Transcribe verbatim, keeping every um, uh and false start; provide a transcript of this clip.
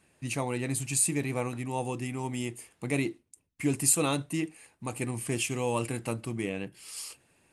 diciamo, negli anni successivi arrivarono di nuovo dei nomi magari più altisonanti, ma che non fecero altrettanto bene.